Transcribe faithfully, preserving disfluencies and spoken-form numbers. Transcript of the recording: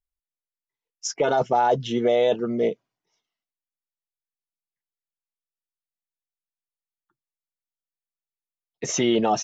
Scarafaggi, verme. Sì, no,